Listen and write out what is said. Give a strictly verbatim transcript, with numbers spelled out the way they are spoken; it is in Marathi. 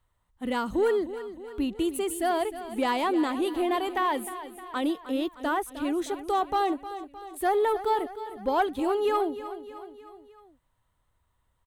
राहुल! पी.टी.चे सर व्यायाम नाही घेणारेत आज आणि एक तास खेळू शकतो आपण! चल लवकर, बॉल घेऊन येऊ!